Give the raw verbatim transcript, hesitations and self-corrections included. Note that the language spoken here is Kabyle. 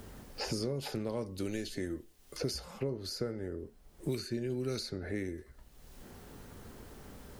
Teẓriḍ tenɣa ddunit-iw, tessexṛab ussan-iw, ur tini ula semḥ-iyi.